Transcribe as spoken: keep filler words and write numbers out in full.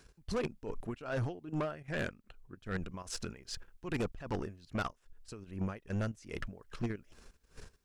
"Plain book which I hold in my hand," returned Demosthenes, putting a pebble in his mouth, so that he might enunciate more clearly.